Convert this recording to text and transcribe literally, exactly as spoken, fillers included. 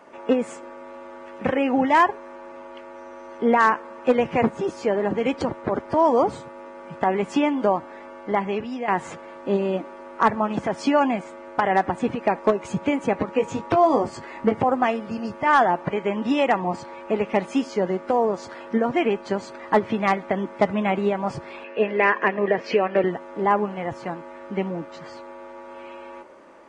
es regular la, el ejercicio de los derechos por todos, estableciendo las debidas eh, armonizaciones para la pacífica coexistencia, porque si todos de forma ilimitada pretendiéramos el ejercicio de todos los derechos, al final ten, terminaríamos en la anulación o la, la vulneración de muchos.